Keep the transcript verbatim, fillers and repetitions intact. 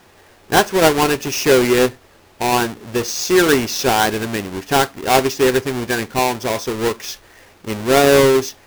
That's what I wanted to show you on the series side of the menu. We've talked, obviously everything we've done in columns also works in rows,